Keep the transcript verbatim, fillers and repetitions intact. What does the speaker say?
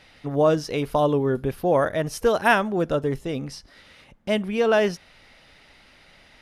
was a follower before and still am with other things, and realized